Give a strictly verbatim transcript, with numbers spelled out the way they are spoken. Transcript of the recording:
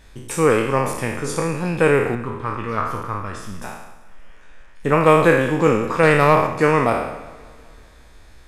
투 에이브럼스 탱크 서른한 대를 공급하기로 약속한 바 있습니다. 이런 가운데 미국은 우크라이나와 국경을 막